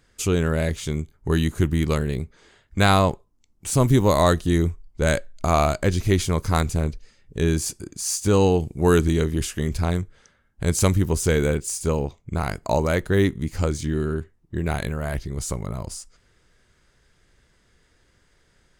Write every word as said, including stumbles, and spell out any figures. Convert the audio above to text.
interaction where you could be learning. Now, some people argue that uh, educational content is still worthy of your screen time, and some people say that it's still not all that great because you're you're not interacting with someone else.